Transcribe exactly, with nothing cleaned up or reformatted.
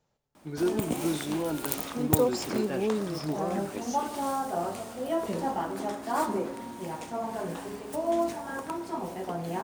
Nous avons besoin d'instruments de grattage toujours précis. 공번사 넣으셨고요. 주차 맞으셨죠? 네. 네, 앞서 환경 있으시고 차만 삼천오백 원이요.